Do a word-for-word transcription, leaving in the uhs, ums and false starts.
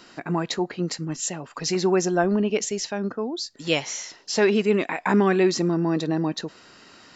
Am I talking to myself? Because he's always alone when he gets these phone calls. Yes. So he didn't. Am I losing my mind and am I talking?